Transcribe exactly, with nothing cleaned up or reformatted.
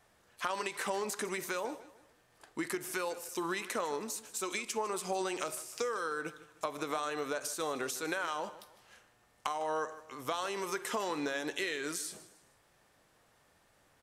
How many cones could we fill? We could fill three cones, so each one was holding a third of the volume of that cylinder. So now, our volume of the cone then is